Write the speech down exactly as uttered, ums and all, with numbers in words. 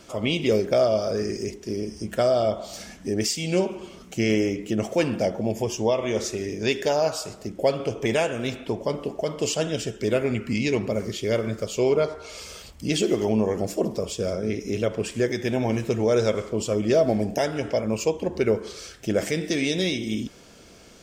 familia o de cada, este, de cada vecino que, que nos cuenta cómo fue su barrio hace décadas, este, cuánto esperaron esto, cuántos, cuántos años esperaron y pidieron para que llegaran estas obras. Y eso es lo que a uno reconforta, o sea, es la posibilidad que tenemos en estos lugares de responsabilidad, momentáneos para nosotros, pero que la gente viene y